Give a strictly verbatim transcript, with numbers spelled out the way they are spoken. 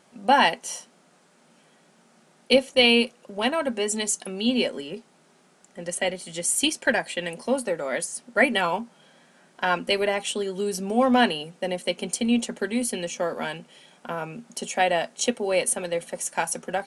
But if they went out of business immediately and decided to just cease production and close their doors right now, um, they would actually lose more money than if they continued to produce in the short run um, to try to chip away at some of their fixed costs of production.